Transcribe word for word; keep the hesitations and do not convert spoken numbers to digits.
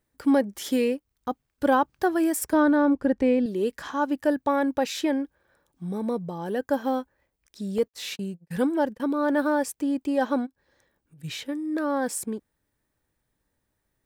Bank मध्ये अप्राप्तवयस्कानां कृते लेखाविकल्पान् पश्यन् मम बालकः कियत् शीघ्रं वर्धमानः अस्ति इति अहं विषण्णा अस्मि।